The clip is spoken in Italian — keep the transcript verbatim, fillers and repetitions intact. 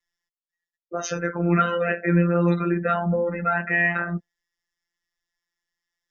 La sede comunale è nella località omonima che